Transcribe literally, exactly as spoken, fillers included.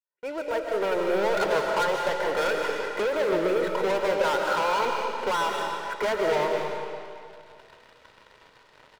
If you would like to learn more about Clients That Convert, go to luiscorvo dot com slash schedule